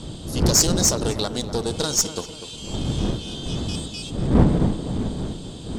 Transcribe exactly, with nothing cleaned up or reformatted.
Modificaciones al reglamento de tránsito.